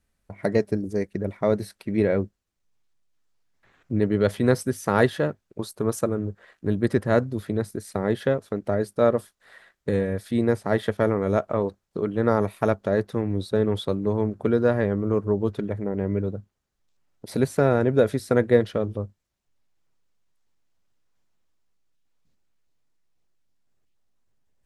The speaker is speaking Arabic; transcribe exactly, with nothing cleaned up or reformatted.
الحاجات اللي زي كده، الحوادث الكبيرة أوي، إن بيبقى في ناس لسه عايشة وسط مثلا إن البيت اتهد وفي ناس لسه عايشة، فأنت عايز تعرف آه، في ناس عايشة فعلا ولا لأ، وتقول لنا على الحالة بتاعتهم وإزاي نوصل لهم. كل ده هيعمله الروبوت اللي احنا هنعمله ده، بس لسه هنبدأ فيه السنة الجاية إن شاء الله.